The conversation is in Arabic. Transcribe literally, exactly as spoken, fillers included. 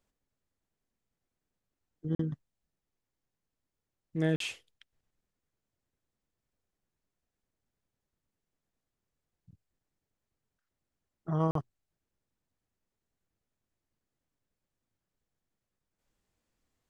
مم. ماشي. اه.